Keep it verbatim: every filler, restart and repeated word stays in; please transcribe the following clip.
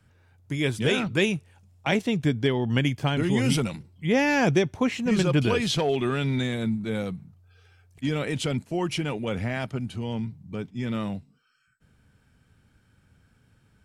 because yeah. they they. I think that there were many times they're using he, them. Yeah, they're pushing them He's into this. He's a placeholder, this. and and uh, you know it's unfortunate what happened to him, but you know.